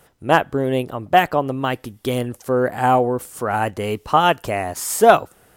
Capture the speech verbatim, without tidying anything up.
Matt Bruning. I'm back on the mic again for our Friday podcast. So,